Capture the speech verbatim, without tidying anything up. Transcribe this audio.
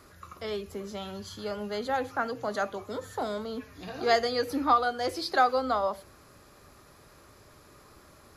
Eita, gente, eu não vejo a hora de ficar no ponto, já tô com fome. E o Edenilson enrolando nesse estrogonofe.